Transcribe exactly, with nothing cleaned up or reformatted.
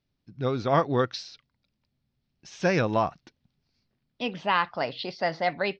those artworks say a lot. Exactly. She says every